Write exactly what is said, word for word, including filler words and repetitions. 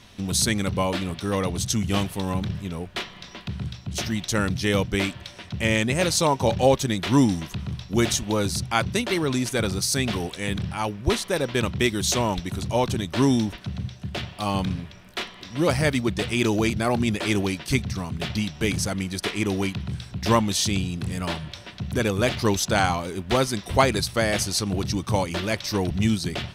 He was singing about, you know, a girl that was too young for him, you know, street term jailbait. And they had a song called Alternate Groove, which was, I think they released that as a single, and I wish that had been a bigger song, because Alternate Groove, um, real heavy with the eight oh eight, and I don't mean the eight oh eight kick drum, the deep bass, I mean just the eight oh eight drum machine, and um, that electro style. It wasn't quite as fast as some of what you would call electro music.